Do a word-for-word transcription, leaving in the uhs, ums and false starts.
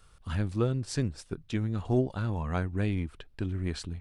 I have learned since that during a whole hour I raved deliriously.